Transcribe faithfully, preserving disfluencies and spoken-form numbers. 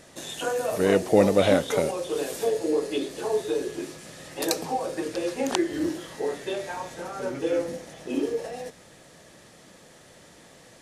Very important of a haircut. And of course, if they hinder you or step outside of their